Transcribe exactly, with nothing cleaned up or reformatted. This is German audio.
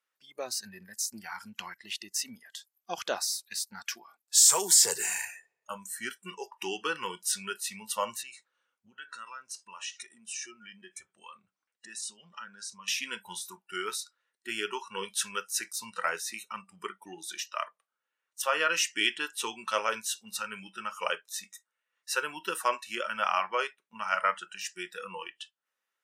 Bibers in den letzten Jahren deutlich dezimiert. Auch das ist Natur. So said it. Am vierten Oktober neunzehnhundertsiebenundzwanzig wurde Karl-Heinz Plaschke in Schönlinde geboren, der Sohn eines Maschinenkonstrukteurs, der jedoch neunzehnhundertsechsunddreißig an Tuberkulose starb. Zwei Jahre später zogen Karl-Heinz und seine Mutter nach Leipzig. Seine Mutter fand hier eine Arbeit und heiratete später erneut.